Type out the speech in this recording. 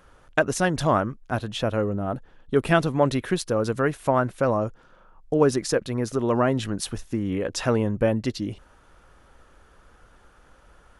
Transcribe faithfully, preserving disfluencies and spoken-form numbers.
At the same time, uttered Chateau Renard, your Count of Monte Cristo is a very fine fellow, always accepting his little arrangements with the Italian banditti.